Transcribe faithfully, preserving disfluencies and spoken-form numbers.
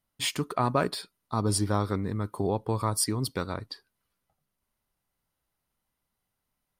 Stück Arbeit, aber sie waren immer kooperationsbereit.